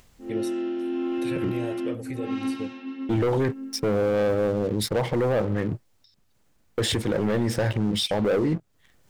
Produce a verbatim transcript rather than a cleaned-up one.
بس انت شايف ان هي هتبقى مفيده بالنسبه لي؟ لغة آه، بصراحة لغة ألماني. خش في الألماني سهل مش صعب قوي.